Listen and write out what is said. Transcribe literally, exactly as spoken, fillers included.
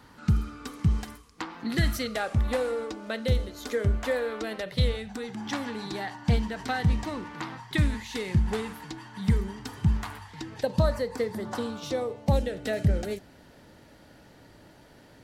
Listen up, yo, my name is Jojo, and I'm here with Julia and the party crew to share with you the Positivity Show on the Decorate.